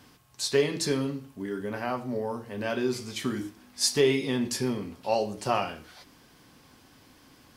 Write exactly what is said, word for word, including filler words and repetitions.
stay in tune. We are going to have more, and that is the truth. Stay in tune all the time.